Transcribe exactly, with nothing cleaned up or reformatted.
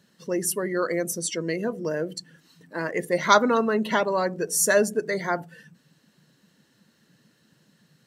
place where your ancestor may have lived. Uh, if they have an online catalog that says that they have